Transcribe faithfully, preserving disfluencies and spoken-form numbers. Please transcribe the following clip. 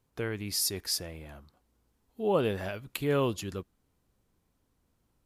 thirty-six a m Would it have killed you? The